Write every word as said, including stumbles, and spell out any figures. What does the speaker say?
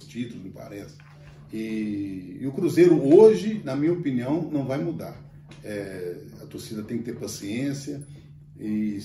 título, me parece. E, e o Cruzeiro hoje, na minha opinião, não vai mudar. É, a torcida tem que ter paciência e